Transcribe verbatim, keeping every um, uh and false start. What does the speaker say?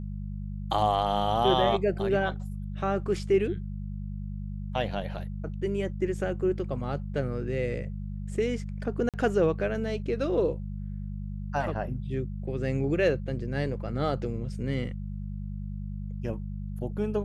あ大学が把握してる、はいはいはい、勝手にやってるサークルとかもあったので、正確な数は分からないけど、はいはい、じゅっこぜん後ぐらいだったんじゃないのかなと思いますね。いや、僕のと